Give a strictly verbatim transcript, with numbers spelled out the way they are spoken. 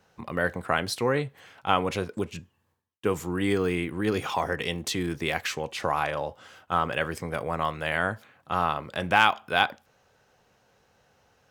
American Crime Story, um, which which dove really, really hard into the actual trial um, and everything that went on there. Um, and that that